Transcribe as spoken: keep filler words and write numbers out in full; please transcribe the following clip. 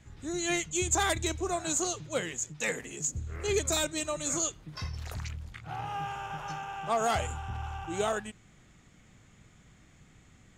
You, you, you ain't tired of getting put on this hook? Where is it? There it is. You get tired of being on this hook? All right. We already...